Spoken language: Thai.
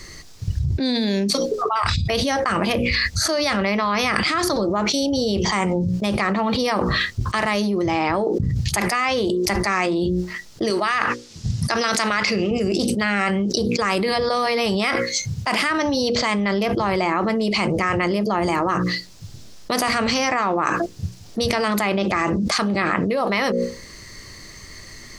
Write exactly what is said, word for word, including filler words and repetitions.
อืสมมม ติว่าไปเที่ยวต่างประเทศคืออย่างน้อยๆอ่ะถ้าสมมติว่าพี่มีแพลนในการท่องเที่ยวอะไรอยู่แล้วจะใกล้จะไกลหรือว่ากำลังจะมาถึงหรืออีกนานอีกหลายเดือนเลยอะไรอย่างเงี้ยแต่ถ้ามันมีแพลนนั้นเรียบร้อยแล้วมันมีแผนการนั้นเรียบร้อยแล้วอ่ะมันจะทำให้เราอ่ะมีกำลังใจในการทำงานนึกออกไหมแบบ